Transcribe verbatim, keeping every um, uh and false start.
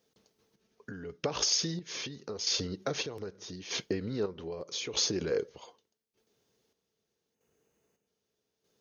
Le Parsi fit un signe affirmatif et mit un doigt sur ses lèvres.